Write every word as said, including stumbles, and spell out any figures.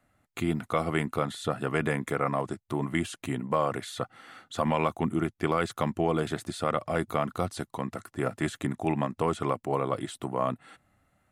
Kiin kahvin kanssa ja veden kerran nautittuun viskiin baarissa, samalla kun yritti laiskanpuoleisesti saada aikaan katsekontaktia tiskin kulman toisella puolella istuvaan